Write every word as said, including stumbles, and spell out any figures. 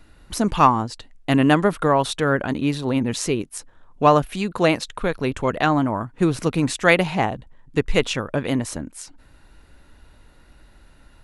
Some paused, and a number of girls stirred uneasily in their seats, while a few glanced quickly toward Eleanor, who was looking straight ahead, the picture of innocence.